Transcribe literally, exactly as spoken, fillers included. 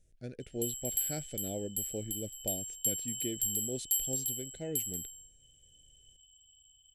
and it was but half an hour before he left Bath that you gave him the most positive encouragement.